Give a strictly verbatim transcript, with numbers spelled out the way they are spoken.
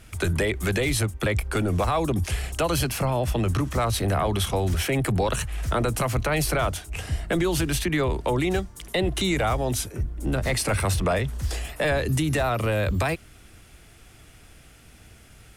de, we deze plek kunnen behouden. Dat is het verhaal van de broedplaats in de oude school de Vinkenborg aan de Travertijnstraat. En bij ons in de studio Oline en Kira, want nou, extra gasten bij, uh, die daarbij. Uh,